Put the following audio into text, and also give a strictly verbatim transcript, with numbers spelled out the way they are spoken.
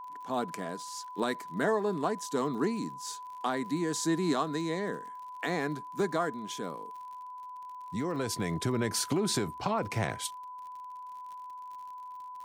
podcasts like Marilyn Lightstone Reads, Idea City on the Air, and The Garden Show. You're listening to an exclusive podcast